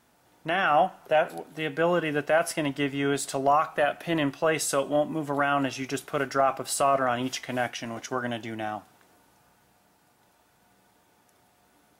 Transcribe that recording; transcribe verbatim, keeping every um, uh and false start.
Now, that the ability that that's going to give you is to lock that pin in place so it won't move around as you just put a drop of solder on each connection, which we're going to do now.